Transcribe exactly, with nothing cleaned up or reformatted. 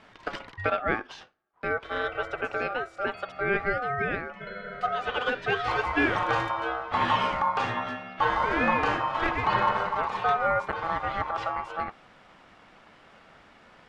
Got rats. Must have been this. That's up there in the room. I'm just going to tell you this new. That's the worst thing that ever happened to me.